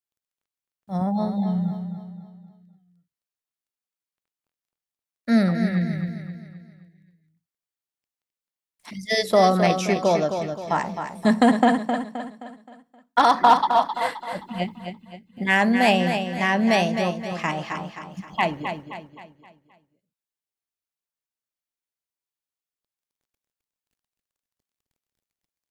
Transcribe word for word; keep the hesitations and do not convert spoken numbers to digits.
哦。嗯嗯。还是说没去过的比较快？哦，OK，南美南美就还好，太远。